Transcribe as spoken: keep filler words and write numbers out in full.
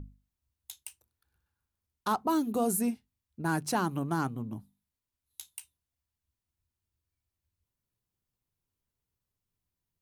Akpa Ngozi na-acha anụnụ anụnụ.